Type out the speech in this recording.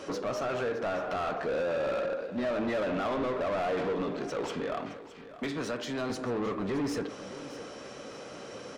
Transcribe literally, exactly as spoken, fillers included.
Z pasáže, tak, tak e, nielen, nielen na onok, ale aj vo vnútri sa usmievam. My sme začínali spolu v roku deväťdesiat